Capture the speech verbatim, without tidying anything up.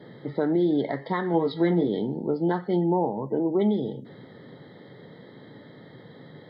For me, a camel's whinnying was nothing more than whinnying.